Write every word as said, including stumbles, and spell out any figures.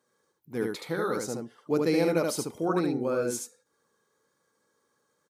their terrorism, what they ended up supporting was